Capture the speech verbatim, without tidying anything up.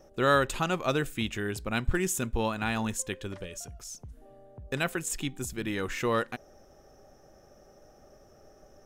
There are a ton of other features, but I'm pretty simple and I only stick to the basics. In efforts to keep this video short,